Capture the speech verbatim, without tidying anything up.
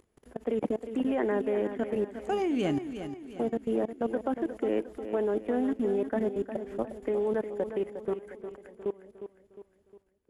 Patricia Liliana de Chorrillos. Muy bien. Buenos días. Lo que pasa es que, bueno, yo en las muñecas de mi brazo tengo una cicatriz.